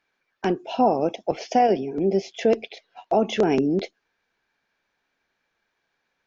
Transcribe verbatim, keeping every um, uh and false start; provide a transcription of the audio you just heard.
And part of Salyan district are drained